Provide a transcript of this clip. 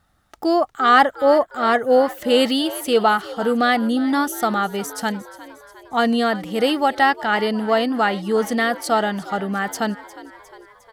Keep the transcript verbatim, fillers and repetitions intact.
को आरओआरओ फेरी सेवाहरूमा निम्न समावेश छन्, अन्य धेरैवटा कार्यान्वयन वा योजना चरणहरूमा छन्।